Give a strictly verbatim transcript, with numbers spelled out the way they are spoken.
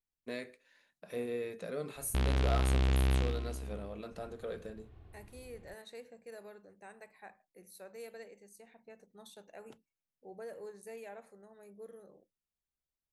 هناك. آه، تقريبا حاسس ان هي تبقى احسن فرصة شغل ان انا اسافرها، ولا انت عندك رأي تاني؟ اكيد انا شايفه كده برضه، انت عندك حق. السعوديه بدات السياحه فيها تتنشط قوي، وبداوا ازاي يعرفوا ان هم يجروا